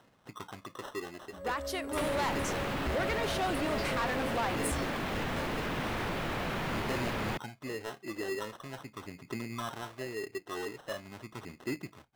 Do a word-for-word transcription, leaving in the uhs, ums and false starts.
Ratchet Roulette. We're gonna show you a pattern of lights. Compleja y ya digamos con la situación que tienen más de, de todo y está en una situación crítica.